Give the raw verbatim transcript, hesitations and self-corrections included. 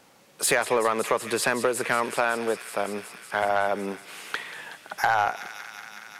Seattle around the twelfth of December is the current plan, with um, um, uh,